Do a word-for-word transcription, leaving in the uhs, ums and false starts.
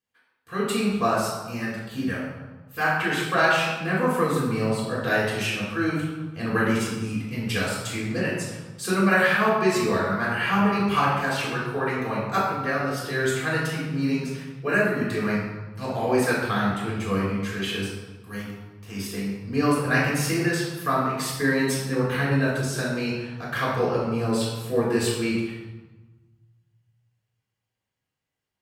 Protein Plus and Keto. Factor's fresh, never frozen meals are dietitian approved and ready to eat in just two minutes. So no matter how busy you are, no matter how many podcasts you're recording, going up and down the stairs, trying to take meetings, whatever you're doing, you'll always have time to enjoy nutritious, great tasting meals. And I can say this from experience. They were kind enough to send me a couple of meals for this week.